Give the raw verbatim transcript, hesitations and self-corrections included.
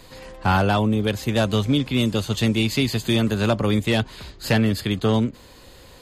a la universidad. dos mil quinientos ochenta y seis estudiantes de la provincia se han inscrito